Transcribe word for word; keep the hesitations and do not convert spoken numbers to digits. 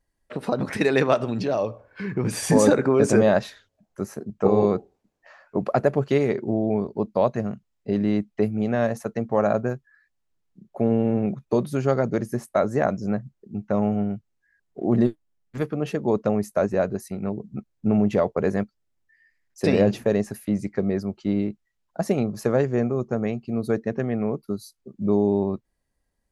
que o Flamengo teria levado o Mundial. Eu vou ser Pô, sincero com eu você. também acho. Tô, se- tô- O, o- até porque o, o Tottenham, ele termina essa temporada com todos os jogadores extasiados, né? Então, o Liverpool não chegou tão extasiado assim no, no Mundial, por exemplo. Você vê a sim, diferença física mesmo que... Assim, você vai vendo também que nos oitenta minutos do,